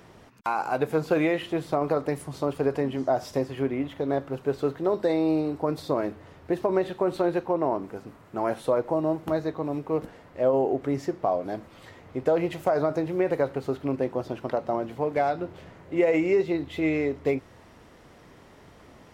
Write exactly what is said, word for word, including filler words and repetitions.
A, a Defensoria é a instituição que ela tem função de fazer assistência jurídica, né, para as pessoas que não têm condições, principalmente condições econômicas. Não é só econômico, mas econômico é o, o principal, né? Então a gente faz um atendimento àquelas pessoas que não têm condição de contratar um advogado, e aí a gente tem